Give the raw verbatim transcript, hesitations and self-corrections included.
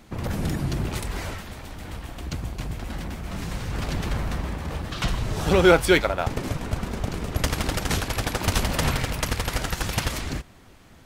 この上は強いからな。